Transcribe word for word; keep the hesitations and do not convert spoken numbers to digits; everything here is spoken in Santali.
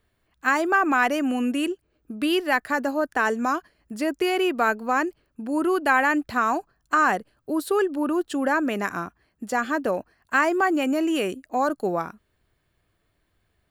ᱟᱭᱢᱟ ᱢᱟᱨᱮ ᱢᱩᱱᱫᱤᱞ, ᱵᱤᱨ ᱨᱟᱠᱷᱟᱫᱚᱦᱚ ᱛᱟᱞᱢᱟ, ᱡᱟᱹᱛᱤᱭᱟᱹᱨᱤ ᱵᱟᱜᱽᱣᱟᱱ, ᱵᱩᱨᱩ ᱫᱟᱲᱟᱱ ᱴᱷᱟᱶ ᱟᱨ ᱩᱥᱩᱞ ᱵᱩᱨᱩ ᱪᱩᱲᱟᱹ ᱢᱮᱱᱟᱜᱼᱟ ᱡᱟᱦᱟᱸ ᱫᱚ ᱟᱭᱢᱟ ᱧᱮᱧᱮᱞᱤᱭᱟᱹᱭ ᱚᱨ ᱠᱚᱣᱟ ᱾